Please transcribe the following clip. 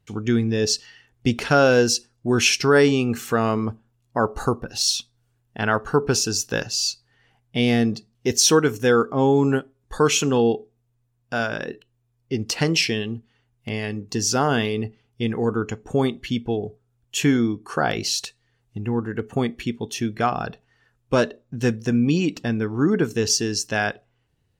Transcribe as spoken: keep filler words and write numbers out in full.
We're doing this because we're straying from our purpose. And our purpose is this. And it's sort of their own personal uh, intention and design in order to point people to Christ, in order to point people to God. But the the meat and the root of this is that